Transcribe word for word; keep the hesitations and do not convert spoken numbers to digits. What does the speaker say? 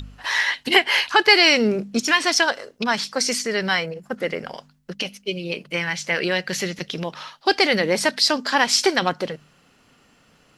で、ホテルに、一番最初、まあ、引っ越しする前に、ホテルの受付に電話して予約するときも、ホテルのレセプションからしてなまってる。